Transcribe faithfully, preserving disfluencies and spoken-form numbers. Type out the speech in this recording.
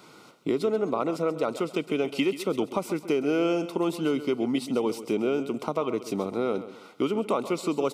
예전에는 많은 사람들이 안철수 대표에 대한 기대치가 높았을 때는 토론 실력이 그게 못 미친다고 했을 때는 좀 타박을 했지만은 요즘은 또 안철수 후보가